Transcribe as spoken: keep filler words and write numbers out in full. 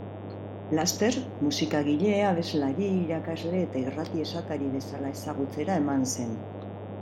Laster, musikagile, abeslari, irakasle eta irrati esatari bezala ezagutzera eman zen.